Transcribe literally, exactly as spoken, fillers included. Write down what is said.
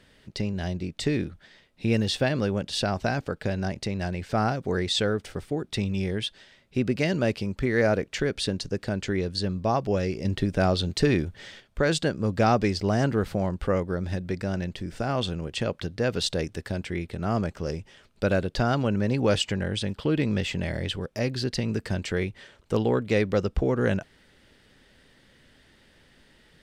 nineteen ninety-two. He and his family went to South Africa in nineteen ninety-five, where he served for fourteen years. He began making periodic trips into the country of Zimbabwe in two thousand two. President Mugabe's land reform program had begun in two thousand, which helped to devastate the country economically. But at a time when many Westerners, including missionaries, were exiting the country, the Lord gave Brother Porter an